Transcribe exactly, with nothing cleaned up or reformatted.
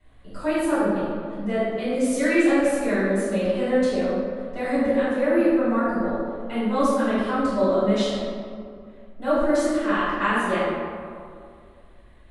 Quite suddenly, that in the series of experiments made hitherto, there had been a very remarkable and most unaccountable omission. No person had, as yet,